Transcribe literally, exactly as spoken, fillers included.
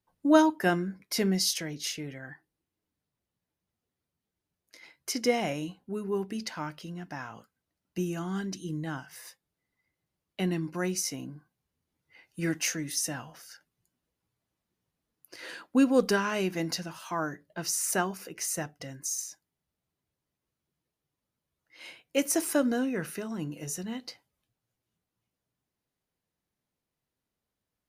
Welcome to Miss Straight Shooter. Today we will be talking about beyond enough and embracing your true self. We will dive into the heart of self-acceptance. It's a familiar feeling, isn't it?